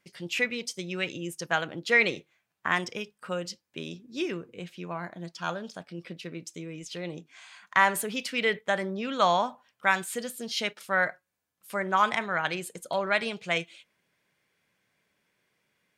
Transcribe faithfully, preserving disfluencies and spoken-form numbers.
to contribute to the U A E's development journey. And it could be you if you are a talent that can contribute to the U A E's journey. Um, so he tweeted that a new law grants citizenship for, for non-Emiratis. It's already in play.